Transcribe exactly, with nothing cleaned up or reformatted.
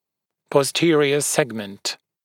Posterior segment.